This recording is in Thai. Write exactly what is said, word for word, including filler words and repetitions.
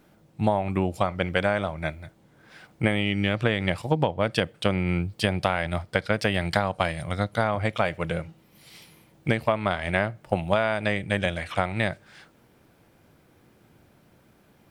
มองดูความเป็นไปได้เหล่านั้นนะในเนื้อเพลงเนี่ยเขาก็บอกว่าเจ็บจนเจียนตายเนาะแต่ก็จะยังก้าวไปแล้วก็ก้าวให้ไกลกว่าเดิมในความหมายนะผมว่าในในหลายๆครั้งเนี่ย